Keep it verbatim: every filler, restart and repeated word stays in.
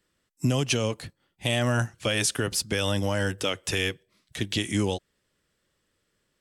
No joke. Hammer, vice grips, baling wire, duct tape could get you a